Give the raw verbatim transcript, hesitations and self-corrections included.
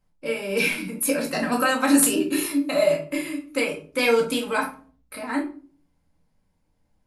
Eh, sí, ahorita no me acuerdo, pero sí. Eh, Te- Teotihuacán.